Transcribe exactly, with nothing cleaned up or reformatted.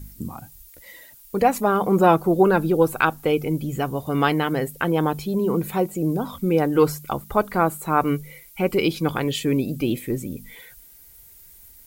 Mal. Und das war unser Coronavirus-Update in dieser Woche. Mein Name ist Anja Martini und falls Sie noch mehr Lust auf Podcasts haben, hätte ich noch eine schöne Idee für Sie.